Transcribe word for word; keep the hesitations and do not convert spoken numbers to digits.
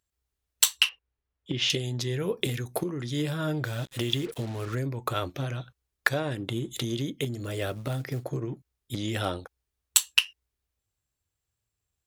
Ishengyero erikuru ry'eihanga riri omu rurembo Kampala kandi riri enyima ya banka enkuru y'eihanga.